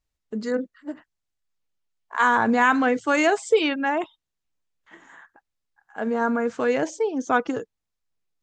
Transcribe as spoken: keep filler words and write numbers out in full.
De- Ah, minha mãe foi assim, né? A minha mãe foi assim, só que